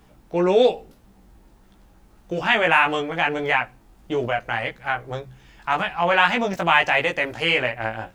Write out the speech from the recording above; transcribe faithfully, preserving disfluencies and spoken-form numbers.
กูรู้กูให้เวลามึงเหมือนกันมึงอยากอยู่แบบไหนอ่ะมึงเอาไม่เอาเวลาให้มึงสบายใจได้เต็มที่เลยอ่า